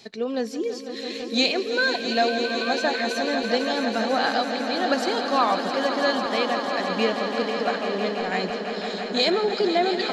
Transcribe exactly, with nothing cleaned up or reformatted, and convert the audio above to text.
شكلهم لذيذ، يا إما لو مثلًا حسينا إن الدنيا مبهوقة أو كبيرة، بس هي قاعة فكده، كده الدايرة هتبقى كبيرة، فممكن دي تبقى إحنا يومين عادي، يا إما ممكن نعمل